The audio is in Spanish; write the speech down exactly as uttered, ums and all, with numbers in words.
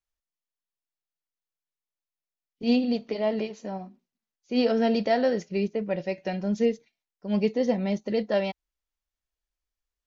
Sí, literal eso. Sí, o sea, literal lo describiste perfecto. Entonces, como que este semestre todavía